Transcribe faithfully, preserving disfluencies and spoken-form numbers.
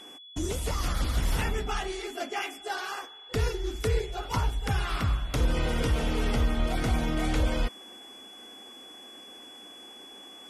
Everybody is a gangster. Can you see the monster?